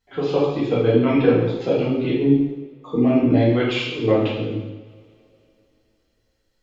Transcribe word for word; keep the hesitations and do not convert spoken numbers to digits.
Microsoft die Verwendung der Echtzeitumgebung Common Language Runtime.